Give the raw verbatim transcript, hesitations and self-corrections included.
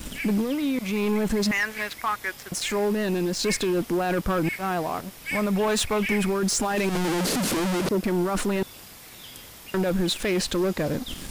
The gloomy Eugene, with his hands in his pockets, had strolled in and assisted at the latter part of the dialogue. When the boy spoke these words sliding, he took him roughly and turned up his face to look at it.